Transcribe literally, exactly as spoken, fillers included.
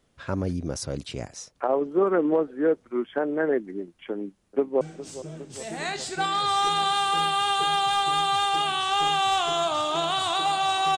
همه این مسائل چی است؟ اوضاع ما زیاد روشن نمیبینیم چون با بهش را